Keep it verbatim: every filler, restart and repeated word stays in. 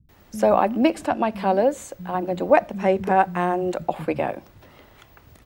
So I've mixed up my colours. I'm going to wet the paper and off we go.